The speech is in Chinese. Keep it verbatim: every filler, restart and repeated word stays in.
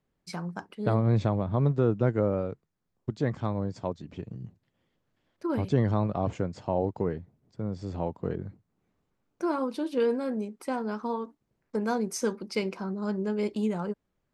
相反，就是两个相反，他们的那个不健康的东西超级便宜，然后对健康的 option 超贵，真的是超贵的。对啊，我就觉得那你这样，然后等到你吃的不健康，然后你那边医疗又